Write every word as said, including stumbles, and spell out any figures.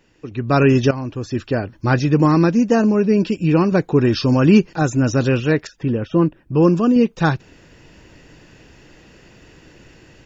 که برای جهان توصیف کرد. مجید محمدی در مورد اینکه ایران و کره شمالی از نظر رکس تیلرسون به عنوان یک تهدید